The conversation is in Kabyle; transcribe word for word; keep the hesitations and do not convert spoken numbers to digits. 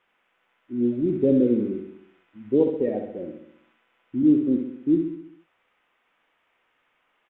Yewwi damren-is, ddurt iɛeddan, yiwet n teftilt